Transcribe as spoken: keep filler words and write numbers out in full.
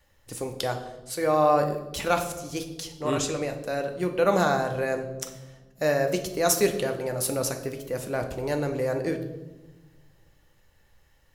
det funkar. Så jag kraftgick några mm. kilometer. Gjorde de här eh, viktiga styrkeövningarna som du har sagt är viktiga för löpningen. Nämligen ut,